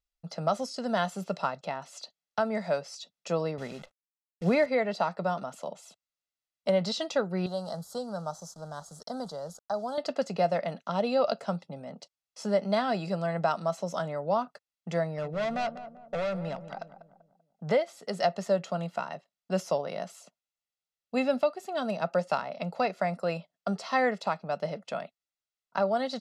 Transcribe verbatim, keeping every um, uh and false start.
To Muscles to the Masses, the podcast. I'm your host, Julie Reed. We're here to talk about muscles. In addition to reading and seeing the Muscles to the Masses images, I wanted to put together an audio accompaniment so that now you can learn about muscles on your walk, during your warm-up, or meal prep. This is episode twenty-five, the soleus. We've been focusing on the upper thigh, and quite frankly, I'm tired of talking about the hip joint. I wanted to